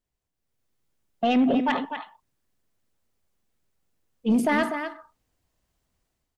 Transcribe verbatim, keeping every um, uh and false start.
Em cũng vậy. Chính xác.